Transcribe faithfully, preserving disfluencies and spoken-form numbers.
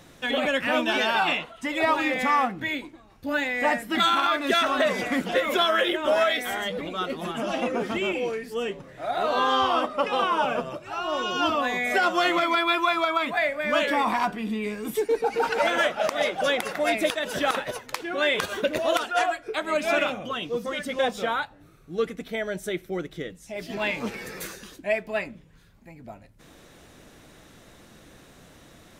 You better clean that out. Dig it out with your tongue. B. Plan. That's the kindness on it. It's already moist. All right, hold on, hold on. Jeez, like, oh God! Oh, stop! Wait, wait, wait, wait, wait, wait, wait! Wait, wait, Look wait. how happy he is. Wait, wait, wait, Blaine! Before you take that shot, Blaine, hold on, Every, everyone, shut up, Blaine! Before you take that shot, look at the camera and say "for the kids." Hey, Blaine. Hey, Blaine. Think about it.